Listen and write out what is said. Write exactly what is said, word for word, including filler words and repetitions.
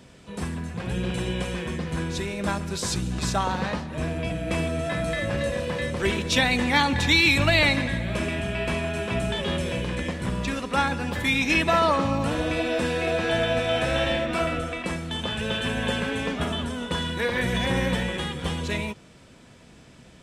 See him at the seaside, preaching and healing to the blind and feeble.